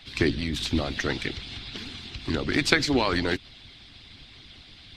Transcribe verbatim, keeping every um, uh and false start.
get used to not drinking. You know, but it takes a while, you know.